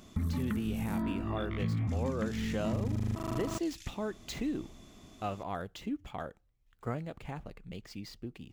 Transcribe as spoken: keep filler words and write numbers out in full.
to the Happy Harvest Horror Show. This is part two of our two-part Growing Up Catholic Makes You Spooky